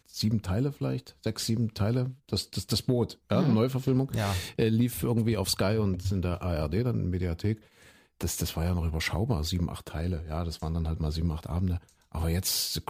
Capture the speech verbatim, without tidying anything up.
sieben Teile vielleicht, sechs, sieben Teile, das das, das Boot, ja, mhm. Neuverfilmung, ja. Äh, lief irgendwie auf Sky und in der A R D, dann in der Mediathek. Das, das war ja noch überschaubar, sieben, acht Teile, ja, das waren dann halt mal sieben, acht Abende. Aber jetzt